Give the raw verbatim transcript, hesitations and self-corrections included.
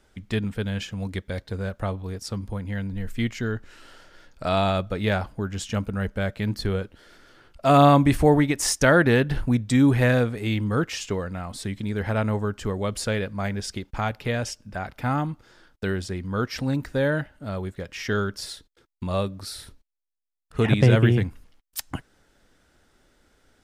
we didn't finish, and we'll get back to that probably at some point here in the near future. Uh, but yeah, we're just jumping right back into it. Um, before we get started, we do have a merch store now. So you can either head on over to our website at mind escape podcast dot com. There's a merch link there. Uh, we've got shirts, mugs, hoodies, yeah, everything.